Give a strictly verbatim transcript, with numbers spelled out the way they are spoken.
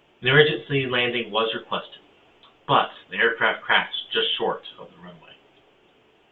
An emergency landing was requested, but the aircraft crashed just short of the runway.